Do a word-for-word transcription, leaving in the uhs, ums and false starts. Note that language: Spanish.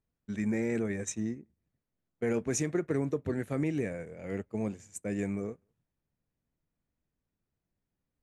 el dinero y así. Pero pues siempre pregunto por mi familia, a ver cómo les está yendo.